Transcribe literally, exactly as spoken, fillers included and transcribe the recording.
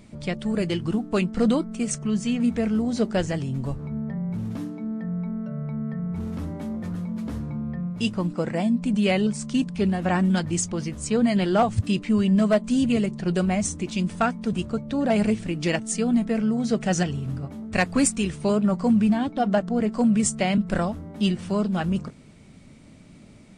marchiature del gruppo in prodotti esclusivi per l'uso casalingo. I concorrenti di Hell's Kitchen avranno a disposizione nel loft i più innovativi elettrodomestici in fatto di cottura e refrigerazione per l'uso casalingo, tra questi il forno combinato a vapore Combi Stem Pro, il forno a micro